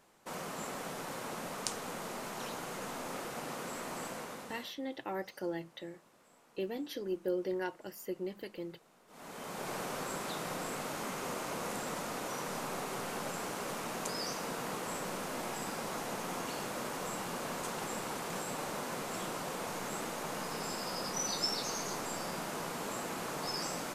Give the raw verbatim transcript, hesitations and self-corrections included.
Passionate art collector, eventually building up a significant